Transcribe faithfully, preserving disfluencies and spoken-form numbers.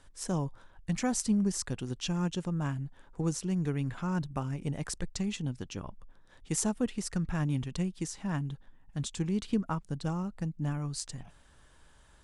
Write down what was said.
So, entrusting Whisker to the charge of a man who was lingering hard by in expectation of the job, he suffered his companion to take his hand and to lead him up the dark and narrow stair.